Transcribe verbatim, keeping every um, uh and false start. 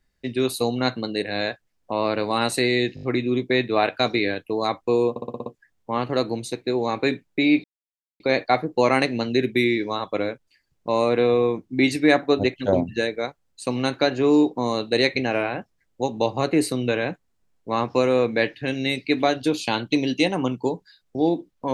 जो सोमनाथ मंदिर है, और वहां से थोड़ी दूरी पे द्वारका भी है, तो आप वहाँ थोड़ा घूम सकते हो। वहां पे भी का- काफी पौराणिक मंदिर भी वहां पर है, और बीच भी आपको देखने अच्छा। को मिल जाएगा। सोमनाथ का जो अ, दरिया किनारा है वो बहुत ही सुंदर है। वहां पर बैठने के बाद जो शांति मिलती है ना मन को, वो